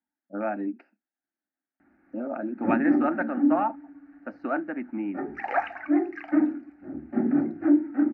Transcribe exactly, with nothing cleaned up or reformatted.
عيب عليك عيب عليك. وبعدين السؤال ده كان صعب، فالسؤال ده باتنين.